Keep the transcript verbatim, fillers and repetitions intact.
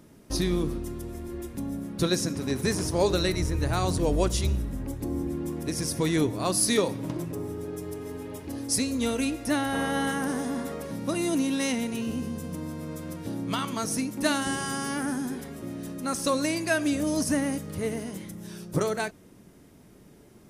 to, to listen to this. This is for all the ladies in the house who are watching. This is for you. I'll see you. Signorita, voglio unileni, mamacita, na solinga music, product.